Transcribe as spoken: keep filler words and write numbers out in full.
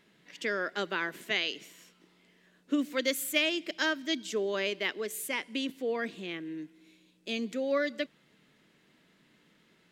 of our faith, who for the sake of the joy that was set before him endured the